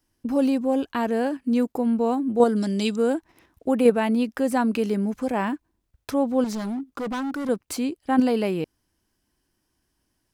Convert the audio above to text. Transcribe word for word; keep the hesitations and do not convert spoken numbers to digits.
Volleyball आरो निउकम्ब बल मोन्नैबो, अदेबानि गोजाम गेलेमुफोरा, थ्र'बलजों गोबां गोरोबथि रानलायलायो।